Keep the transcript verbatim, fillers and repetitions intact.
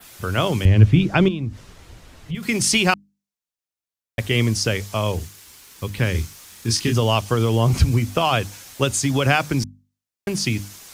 For no, man. If he, I mean, you can see how that game and say, oh, okay, this kid's a lot further along than we thought. Let's see what happens.